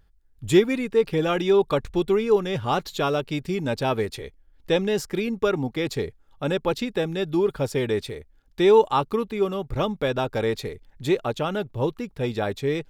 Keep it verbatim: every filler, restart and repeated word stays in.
જેવી રીતે ખેલાડીઓ કઠપૂતળીઓને હાથચાલાકીથી નચાવે છે, તેમને સ્ક્રીન પર મૂકે છે અને પછી તેમને દૂર ખસેડે છે, તેઓ આકૃતિઓનો ભ્રમ પેદા કરે છે જે અચાનક ભૌતિક થઈ જાય છે.